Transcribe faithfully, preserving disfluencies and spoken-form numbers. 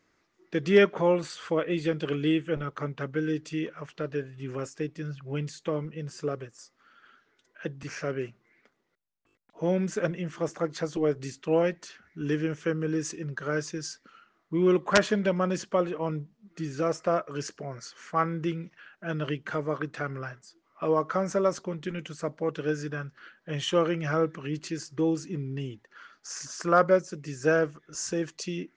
The D A calls for urgent relief and accountability after the devastating windstorm in Slabets at Dihlabeng. Homes and infrastructures were destroyed, leaving families in crisis. We will question the municipality on disaster response, funding, and recovery timelines. Our councillors continue to support residents, ensuring help reaches those in need. Slabets deserve safety